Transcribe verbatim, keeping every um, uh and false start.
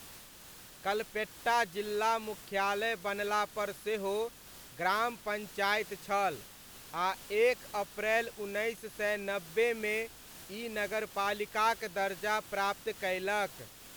कल्पेट्टा जिल्ला मुख्यालय बनला पर सेहो ग्राम पञ्चायत छल आ एक अप्रैल उन्नैस सए नब्बेमे ई नगरपालिकाक दर्जा प्राप्त कयलक।